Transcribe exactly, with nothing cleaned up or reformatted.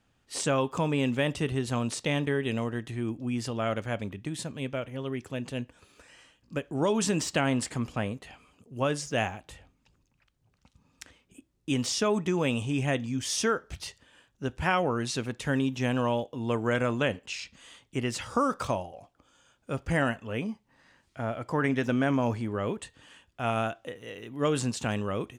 So Comey invented his own standard in order to weasel out of having to do something about Hillary Clinton. But Rosenstein's complaint was that in so doing, he had usurped the powers of Attorney General Loretta Lynch. It is her call, apparently, uh, according to the memo he wrote, uh, Rosenstein wrote,